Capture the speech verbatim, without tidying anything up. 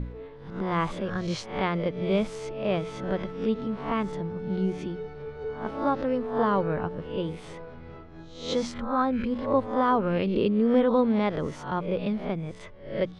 Alas, I understand that this is but a fleeting phantom of beauty, a fluttering flower of a face, just one beautiful flower in the innumerable meadows of the infinite. But